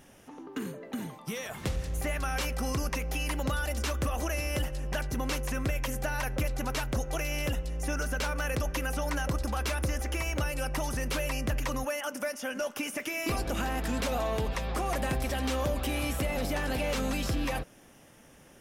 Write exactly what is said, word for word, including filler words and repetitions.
Yeah 迫り来る敵にも真似でちょっとは触れんだっても見つめ傷だらけってまたこれんする定まれどきなそんな言葉が続き前には当然トレーニングだけこのウェイアドベンチャーの奇跡もっと早く GO これだけじゃノーキー戦車投げる石や